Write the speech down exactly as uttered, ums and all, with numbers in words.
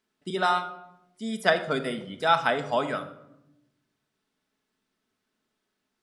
啲啦！啲仔佢哋而家喺海洋